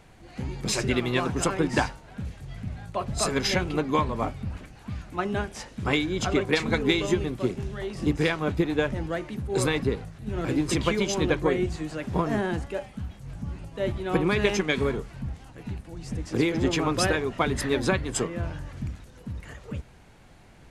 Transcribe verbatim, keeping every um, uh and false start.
Посадили меня на кусок льда. Совершенно голого. Мои яички прямо как две изюминки. И прямо передо... Знаете, один симпатичный такой. Он... Понимаете, о чем я говорю? Прежде чем он вставил палец мне в задницу,